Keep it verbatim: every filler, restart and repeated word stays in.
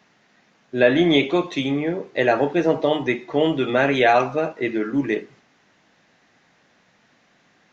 La lignée Coutinho est la représentante des comtes de Marialva et de Lully.